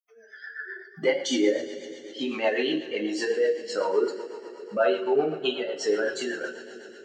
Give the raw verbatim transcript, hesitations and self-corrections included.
That year, he married Elizabeth Soules, by whom he had seven children.